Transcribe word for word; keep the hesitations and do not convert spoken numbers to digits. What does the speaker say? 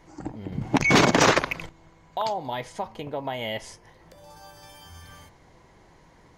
Mm. Oh my fucking god, my ass.